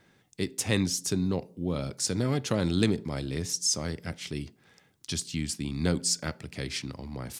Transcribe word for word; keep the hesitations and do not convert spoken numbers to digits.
it tends to not work. So now I try and limit my lists. I actually just use the Notes application on my